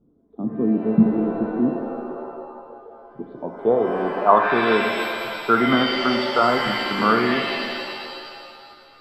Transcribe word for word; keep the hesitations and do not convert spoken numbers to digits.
Council, you both ready to proceed? Okay, we've allocated thirty minutes for each side. Mister Murray